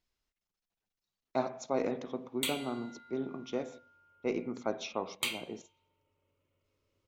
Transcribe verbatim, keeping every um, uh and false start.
Er hat zwei ältere Brüder namens Bill und Jeff, der ebenfalls Schauspieler ist.